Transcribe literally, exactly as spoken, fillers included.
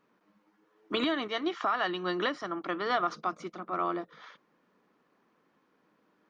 Milioni di anni fa la lingua inglese non prevedeva spazi tra parole.